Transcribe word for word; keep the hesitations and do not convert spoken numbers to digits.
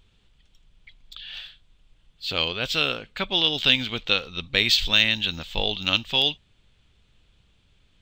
So that's a couple little things with the, the base flange and the fold and unfold.